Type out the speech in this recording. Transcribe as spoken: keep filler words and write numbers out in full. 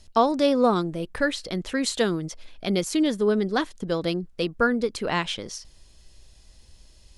All day long they cursed and threw stones, and as soon as the women left the building, they burned it to ashes.